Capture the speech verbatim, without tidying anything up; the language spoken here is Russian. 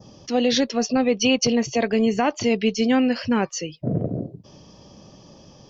лежит в основе деятельности Организации Объединенных Наций.